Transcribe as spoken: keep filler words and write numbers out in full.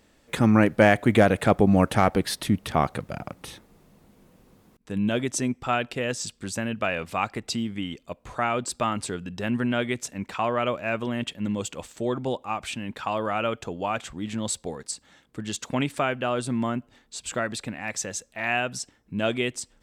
Come right back. We got a couple more topics to talk about. The Nuggets Incorporated podcast is presented by Avaca T V, a proud sponsor of the Denver Nuggets and Colorado Avalanche and the most affordable option in Colorado to watch regional sports. For just twenty-five dollars a month, subscribers can access Avs, Nuggets,